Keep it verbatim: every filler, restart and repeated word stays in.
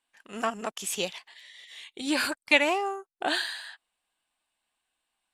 No, no quisiera. Yo creo